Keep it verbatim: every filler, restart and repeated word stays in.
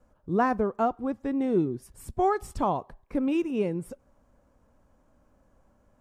Lather up with the news, sports talk, comedians,